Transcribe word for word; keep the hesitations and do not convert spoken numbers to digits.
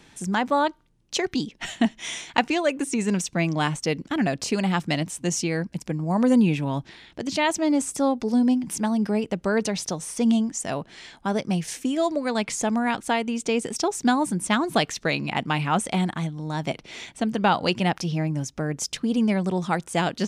This is my blog, Chirpy. I feel like the season of spring lasted, I don't know, two and a half minutes this year. It's been warmer than usual, but the jasmine is still blooming and smelling great. The birds are still singing. So while it may feel more like summer outside these days, it still smells and sounds like spring at my house, and I love it. Something about waking up to hearing those birds tweeting their little hearts out just